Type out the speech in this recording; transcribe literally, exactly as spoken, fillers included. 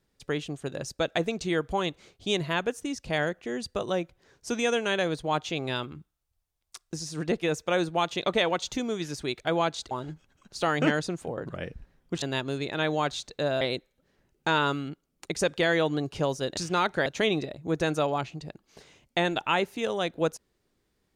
inspiration for this. But I think to your point, he inhabits these characters, but like, so the other night I was watching, um, this is ridiculous, but I was watching, okay, I watched two movies this week. I watched one starring Harrison Ford, right, which in that movie, and I watched, uh, eight, um, except Gary Oldman kills it, which is not great, Training Day with Denzel Washington. And I feel like what's